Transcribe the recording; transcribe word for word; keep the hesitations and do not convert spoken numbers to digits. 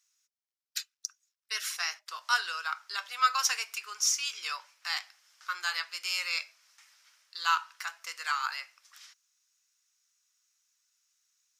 Perfetto, allora la prima cosa che ti consiglio è andare a vedere la cattedrale.